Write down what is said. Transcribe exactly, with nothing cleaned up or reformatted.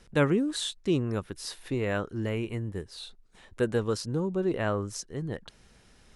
The real sting of its fear lay in this, that there was nobody else in it.